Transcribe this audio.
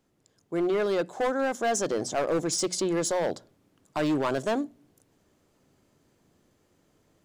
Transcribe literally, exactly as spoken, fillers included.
where nearly a quarter of residents are over sixty years old. Are you one of them?